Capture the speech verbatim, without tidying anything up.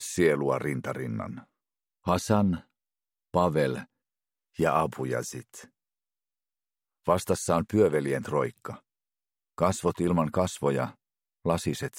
sielua rintarinnan. Hasan, Pavel ja Abu Yazid. Vastassa on pyöveljen troikka. Kasvot ilman kasvoja, lasiset